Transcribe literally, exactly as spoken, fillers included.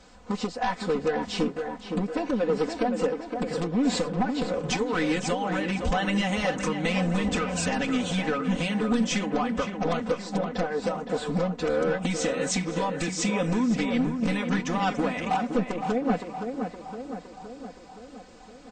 which is actually very cheap. We think of it as expensive because we use so much of it. Jory is already planning ahead for Maine winters, adding a heater and a windshield wiper. I want to put snow tires on this winter. He says he would love to see a moonbeam in every driveway. I think they very much, very much, very much.